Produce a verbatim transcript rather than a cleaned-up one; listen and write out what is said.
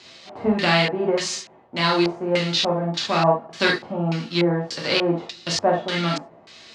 two, diabetes. Now we see it in children twelve, thirteen years of age, especially amongst